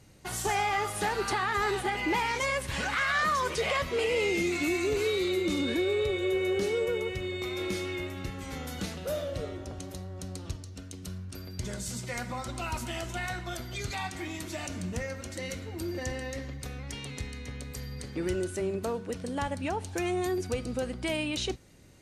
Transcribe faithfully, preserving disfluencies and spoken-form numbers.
I swear sometimes that man is out to get me. Just a stamp on the boss man's land, but you got dreams that never take away. You're in the same boat with a lot of your friends, waiting for the day you ship.